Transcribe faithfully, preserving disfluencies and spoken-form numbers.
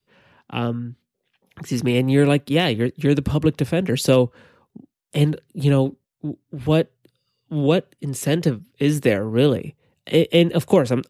Um, excuse me. And you're like, yeah, you're you're the public defender. So, and you know what what incentive is there really? And, and of course, I'm